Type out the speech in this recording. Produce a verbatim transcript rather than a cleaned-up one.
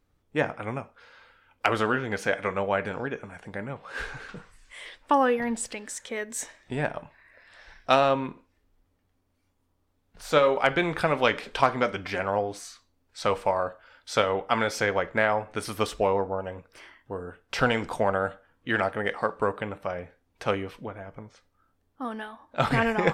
Yeah, I don't know. I was originally going to say I don't know why I didn't read it, and I think I know. Follow your instincts, kids. Yeah. Um. So I've been kind of like talking about the generals so far. So I'm going to say like now, this is the spoiler warning. We're turning the corner. You're not going to get heartbroken if I tell you what happens. Oh, no. Okay. Not at all.